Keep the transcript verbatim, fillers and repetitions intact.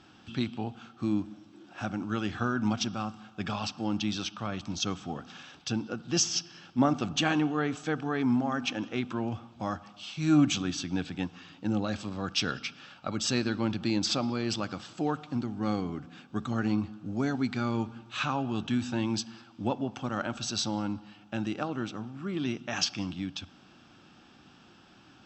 people who haven't really heard much about the gospel and Jesus Christ and so forth. To, uh, this month of January, February, March, and April are hugely significant in the life of our church. I would say they're going to be in some ways like a fork in the road regarding where we go, how we'll do things, what we'll put our emphasis on, and the elders are really asking you to